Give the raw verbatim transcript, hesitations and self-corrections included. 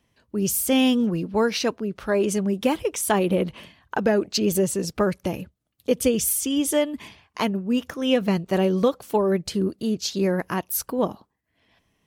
We sing, we worship, we praise, and we get excited about Jesus' birthday. It's a season and weekly event that I look forward to each year at school.